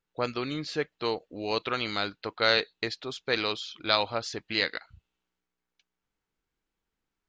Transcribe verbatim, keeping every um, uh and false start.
Cuando un insecto u otro animal toca estos pelos, la hoja se pliega.